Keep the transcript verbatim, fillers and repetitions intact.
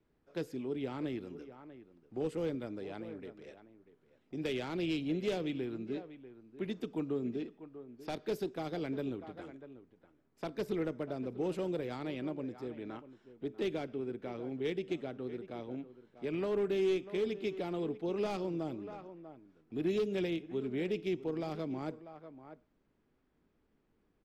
பக்கத்தில் ஒரு யானை இருந்தது. போஷோ என்ற அந்த யானையுடைய பெயர். இந்த யானையை இந்தியாவில் இருந்து பிடித்து கொண்டு வந்து சர்க்கஸுக்காக லண்டன்ல விட்டுட்டாங்க. சர்க்கஸில் விடப்பட்ட அந்த போஷோங்கிற யானை என்ன பண்ணுச்சு அப்படின்னா, வித்தை காட்டுவதற்காகவும் வேடிக்கை காட்டுவதற்காகவும் எல்லோருடைய கேளிக்கைக்கான ஒரு பொருளாகவும் தான் மிருகங்களை ஒரு வேடிக்கை பொருளாக மாற்றி